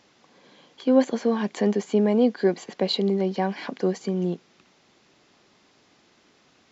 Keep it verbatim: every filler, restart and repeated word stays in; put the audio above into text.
he was also heartened to see many groups especially the young help those in need